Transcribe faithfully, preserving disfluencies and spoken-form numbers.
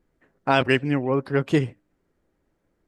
Ah, Brave New World creo que